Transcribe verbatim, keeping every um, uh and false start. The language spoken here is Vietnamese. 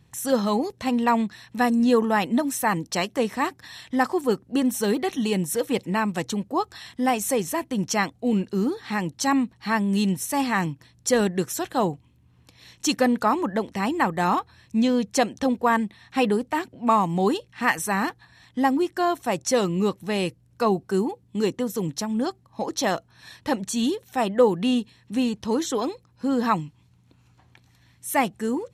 dưa hấu, thanh long và nhiều loại nông sản trái cây khác, là khu vực biên giới đất liền giữa Việt Nam và Trung Quốc lại xảy ra tình trạng ùn ứ hàng trăm, hàng nghìn xe hàng chờ được xuất khẩu. Chỉ cần có một động thái nào đó như chậm thông quan hay đối tác bỏ mối, hạ giá là nguy cơ phải trở ngược về cầu cứu người tiêu dùng trong nước hỗ trợ, thậm chí phải đổ đi vì thối rũng, hư hỏng. Giải cứu